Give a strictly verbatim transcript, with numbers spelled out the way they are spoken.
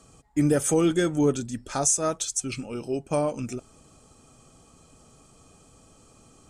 In der Folge wurde die Passat zwischen Europa und